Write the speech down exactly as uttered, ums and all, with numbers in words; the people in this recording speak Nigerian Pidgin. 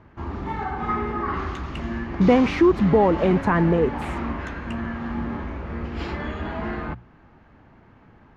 Then shoot ball enter net.